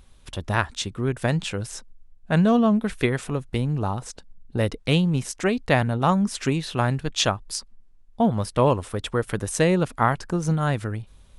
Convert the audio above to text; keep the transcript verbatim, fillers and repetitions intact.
After that she grew adventurous, and no longer fearful of being lost, led Amy straight down a long street lined with shops, almost all of which were for the sale of articles in ivory.